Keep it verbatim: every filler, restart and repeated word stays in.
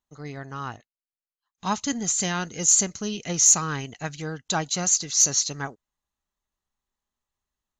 hungry or not. Often the sound is simply a sign of your digestive system at